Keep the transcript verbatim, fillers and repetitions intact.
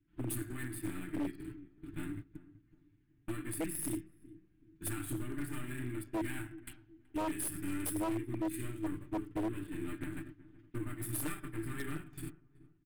conseqüència de la crisi. Per tant, el que sí és sí. O sigui, suposo que s'haurà d'investigar i s'ha de tenir condicions per poder la gent al carrer. Però perquè se sap, perquè ens ha arribat, sí.